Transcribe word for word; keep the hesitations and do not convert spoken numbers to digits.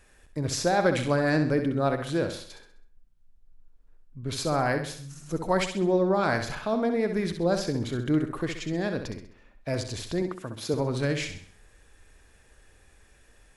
In a savage land, they do not exist. Besides, the question will arise, how many of these blessings are due to Christianity, as distinct from civilization?